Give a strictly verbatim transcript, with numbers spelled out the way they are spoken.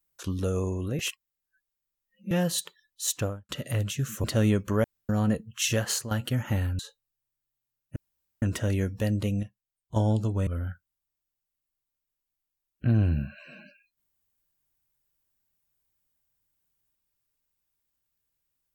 slowly. Just start to edge you forward until your breath is on it just like your hands, until you're bending all the way over. Mm.